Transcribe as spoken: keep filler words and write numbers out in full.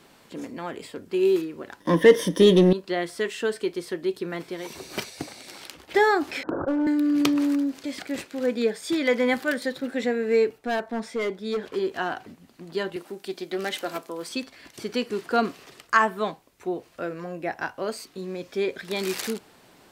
Et maintenant elle est soldée, et voilà. En fait c'était limite la seule chose qui était soldée qui m'intéressait. Donc, euh, qu'est-ce que je pourrais dire? Si, la dernière fois, le seul truc que j'avais pas pensé à dire et à dire du coup qui était dommage par rapport au site, c'était que comme avant pour euh, Manga à os, ils mettaient rien du tout